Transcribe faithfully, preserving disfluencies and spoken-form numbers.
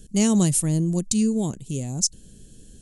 "Now, my friend, what do you want?" he asked.